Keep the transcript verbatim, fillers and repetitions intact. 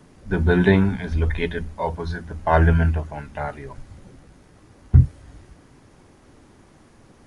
The building is located opposite the Parliament of Ontario.